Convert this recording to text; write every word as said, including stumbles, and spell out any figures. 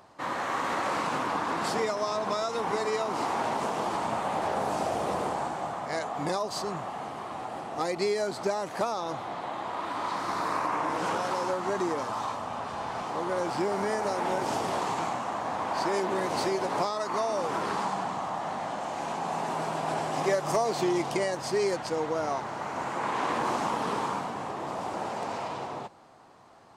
You see a lot of my other videos at Nelson Ideas dot com. And a lot of other videos. We're going to zoom in on this. See if we can see the pot of gold. As you get closer, you can't see it so well.